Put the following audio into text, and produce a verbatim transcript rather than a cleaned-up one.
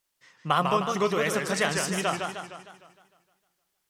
만 번 죽어도 애석하지 않습니다.